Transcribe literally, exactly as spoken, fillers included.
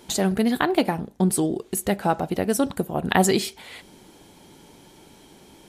Stellung bin ich rangegangen und so ist der Körper wieder gesund geworden. Also ich